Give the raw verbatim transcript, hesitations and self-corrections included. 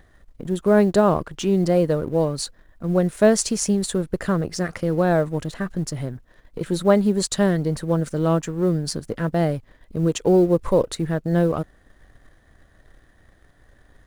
It was growing dark, June day though it was, and when first he seems to have become exactly aware of what had happened to him, it was when he was turned into one of the larger rooms of the Abbaye, in which all were put who had no other